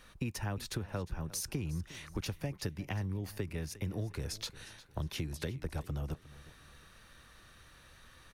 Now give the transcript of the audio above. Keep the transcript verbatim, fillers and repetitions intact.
Eat Out to Help Out scheme, which affected the annual figures in August. On Tuesday, the governor of the